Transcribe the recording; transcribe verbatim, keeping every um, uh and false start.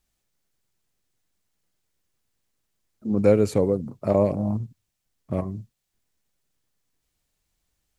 مدرس هو برضه، اه اه اه.